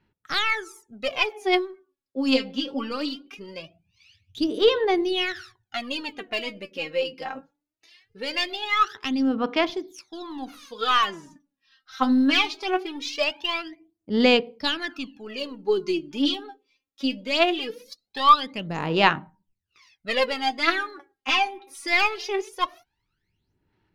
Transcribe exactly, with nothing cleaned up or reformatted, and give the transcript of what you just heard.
אז בעצם הוא יגיע, הוא לא יקנה. כי אם נניח אני מטפלת בכאבי גב, ונניח אני מבקשת סכום מופרז, חמשת אלפים שקל לכמה טיפולים בודדים כדי לפתור את הבעיה. ולבן אדם אין צל של ספק